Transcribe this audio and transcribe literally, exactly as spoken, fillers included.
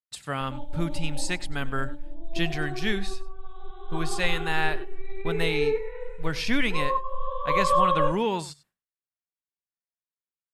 It's from Pooh Team six member Ginger and Juice, who was saying that when they were shooting it, I guess one of the rules